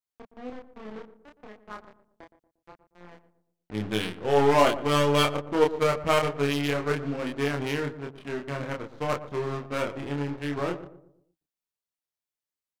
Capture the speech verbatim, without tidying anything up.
Indeed. All right. Well, uh, of course, uh, part of the uh, reason why you're down here is that you're going to have a site tour of uh, the M M G road.